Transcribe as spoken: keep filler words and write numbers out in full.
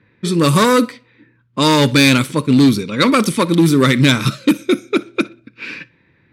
losing the hug, oh man, I fucking lose it. Like I'm about to fucking lose it right now.